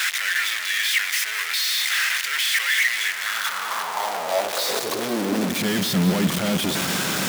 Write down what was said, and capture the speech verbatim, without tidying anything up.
Tigers of the eastern forests. They're strikingly black and white, capes and white patches.